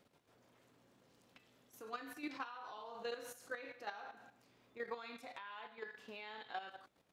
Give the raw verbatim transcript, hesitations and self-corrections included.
So once you have all of those scraped up, you're going to add your can of